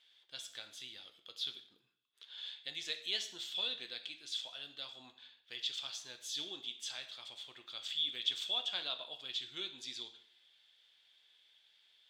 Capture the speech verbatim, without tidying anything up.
das ganze Jahr über zu widmen. In dieser ersten Folge, da geht es vor allem darum, welche Faszination die Zeitrafferfotografie, welche Vorteile, aber auch welche Hürden sie so